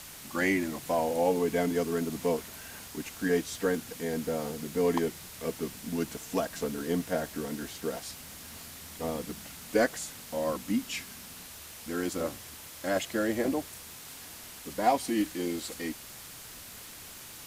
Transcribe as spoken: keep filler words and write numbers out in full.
grain, and it'll follow all the way down the other end of the boat, which creates strength and uh, the ability of, of the wood to flex under impact or under stress. Uh, the decks are beech. There is a ash carry handle. The bow seat is a